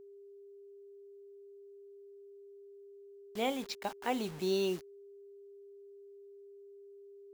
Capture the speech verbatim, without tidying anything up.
лялечка алибей